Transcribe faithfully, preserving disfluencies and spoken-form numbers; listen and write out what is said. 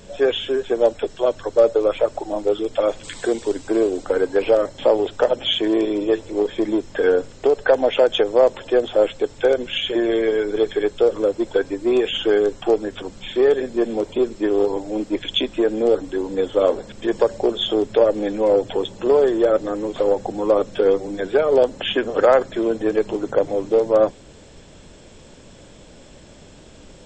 și se va întâmpla probabil așa cum am văzut astăzi, câmpuri greu care deja s-au uscat și este ofilit. Tot cam așa ceva putem să așteptăm și referitor la vița de vie și pomii fructiferi din motiv de un deficit enorm de umezeală. Pe parcursul toamnei nu au fost ploi, iarna nu s-au acumulat umezeală și rar pe unde Republica Moldova